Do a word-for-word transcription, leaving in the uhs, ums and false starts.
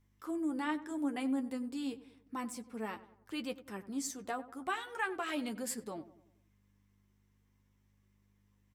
खौ नुना गोमोनाय मोनदों दि मानसिफोरा क्रेडिट कार्डनि सुतआव गोबां रां बाहायनो गोसो दं।